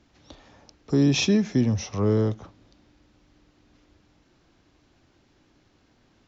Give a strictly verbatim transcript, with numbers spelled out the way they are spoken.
поищи фильм шрек